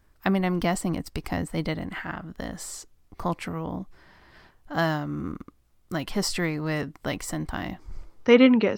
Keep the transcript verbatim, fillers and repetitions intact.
I mean, I'm guessing it's because they didn't have this cultural, um, like history with like Sentai. They didn't get